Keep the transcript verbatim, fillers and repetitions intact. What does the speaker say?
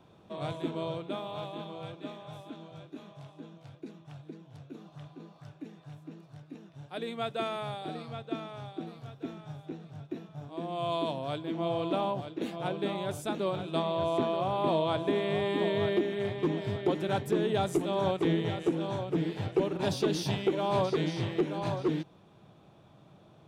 Ali Maula Ali Mada Ali Mada Oh Ali Maula Ali Asadullah Ali قدرت یزدانی برش شیرانی